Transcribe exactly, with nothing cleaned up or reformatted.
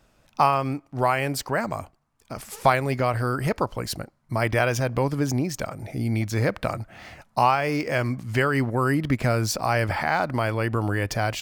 Um, Ryan's grandma uh, finally got her hip replacement. My dad has had both of his knees done. He needs a hip done. I am very worried because I have had my labrum reattached